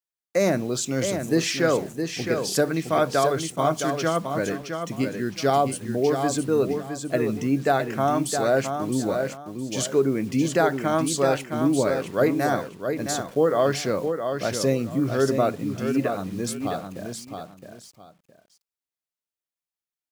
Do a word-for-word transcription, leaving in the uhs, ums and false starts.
And listeners and of this show this will show get a seventy-five dollars sponsored job credit to get your jobs more visibility at Indeed.com slash Blue Wire. Just go to Indeed.com slash Blue Wire right now and support our show by saying you heard about Indeed on this podcast.